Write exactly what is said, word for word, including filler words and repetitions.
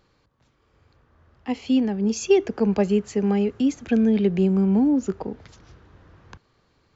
афина внеси эту композицию в мою избранную любимую музыку